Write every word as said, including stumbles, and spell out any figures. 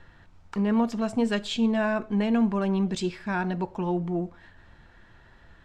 Nemoc vlastně začíná nejenom bolením břicha nebo kloubu,